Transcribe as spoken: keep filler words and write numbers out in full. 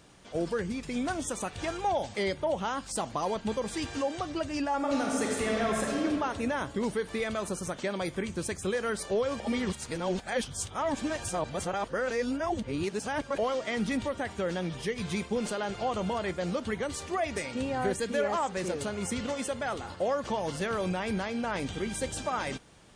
Overheating ng sasakyan mo. Eto ha, sa bawat motorsiklo, maglagay lamang ng sixty milliliters sa inyong makina. two hundred fifty milliliters sa sasakyan na may three to six liters oil mirrors. Sounds next up, masarap peril no. Hey, this oil engine protector ng J G Punsalan Automotive and Lubricants Trading. Visit their office at San Isidro, Isabela or call zero nine nine nine, three six five